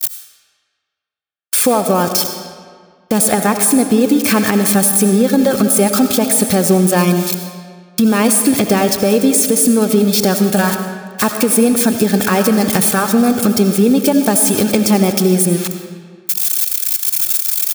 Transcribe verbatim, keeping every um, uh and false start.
Vorwort. Das erwachsene Baby kann eine faszinierende und sehr komplexe Person sein. Die meisten Adult Babies wissen nur wenig darüber, abgesehen von ihren eigenen Erfahrungen und dem wenigen, was sie im Internet lesen.